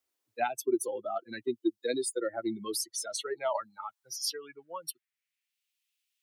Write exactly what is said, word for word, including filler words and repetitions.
That's what it's all about. And I think the dentists that are having the most success right now are not necessarily the ones with